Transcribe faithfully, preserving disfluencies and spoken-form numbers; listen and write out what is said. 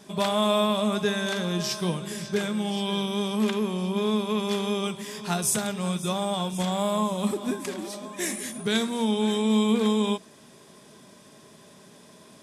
بادش کن بمون، حسن و دامادش بمون.